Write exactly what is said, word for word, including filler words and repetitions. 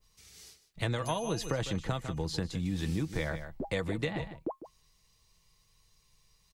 And they're always fresh and comfortable since you use a new pair every day.